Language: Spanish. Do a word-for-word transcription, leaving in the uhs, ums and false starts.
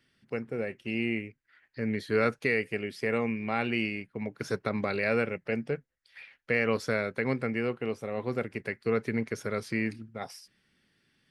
puente de aquí en mi ciudad que, que lo hicieron mal y como que se tambalea de repente. Pero, o sea, tengo entendido que los trabajos de arquitectura tienen que ser así, las